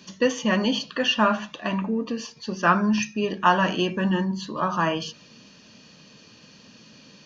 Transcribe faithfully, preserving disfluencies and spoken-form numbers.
bisher nicht geschafft, ein gutes Zusammenspiel aller Ebenen zu erreichen.